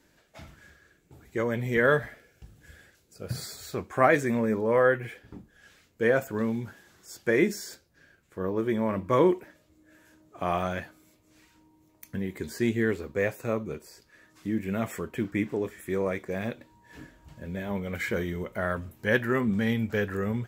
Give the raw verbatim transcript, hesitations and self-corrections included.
We go in here. It's a surprisingly large bathroom space for living on a boat. Uh, and you can see here's a bathtub that's huge enough for two people if you feel like that. And now I'm going to show you our bedroom, main bedroom.